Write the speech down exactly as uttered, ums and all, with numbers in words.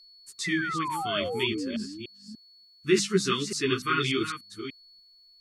two point five meters. This results in a value of